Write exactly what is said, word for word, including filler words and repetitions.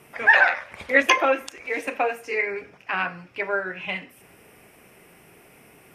You're supposed to, you're supposed to um, give her hints.